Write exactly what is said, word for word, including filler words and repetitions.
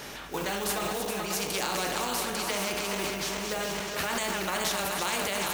Und dann muss man gucken, wie sieht die Arbeit aus von Dieter Hecking mit den Schülern, kann er die Mannschaft weiterhin